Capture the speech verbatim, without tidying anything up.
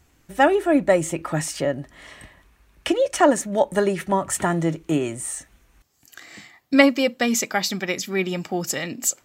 Very, very basic question. Can you tell us what the Leaf Marque Standard is? Maybe a basic question, but it's really important.